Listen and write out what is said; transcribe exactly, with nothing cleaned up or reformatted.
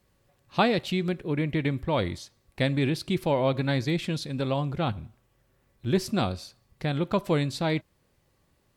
High achievement-oriented employees can be risky for organizations in the long run. Listeners can look up for insight